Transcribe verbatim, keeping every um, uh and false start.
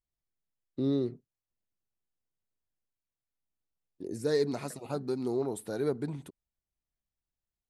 امم. ازاي ابن حسن حب ابن ونص تقريبا بنته؟